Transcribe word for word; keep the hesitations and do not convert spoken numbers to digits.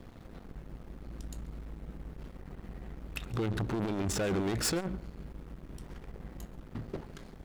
I'm going to put them inside the mixer.